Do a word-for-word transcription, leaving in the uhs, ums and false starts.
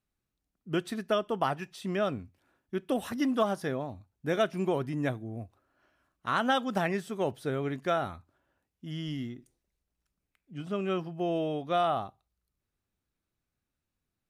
며칠 있다가 또 마주치면 또 확인도 하세요. 내가 준 거 어디 있냐고. 안 하고 다닐 수가 없어요. 그러니까 이 윤석열 후보가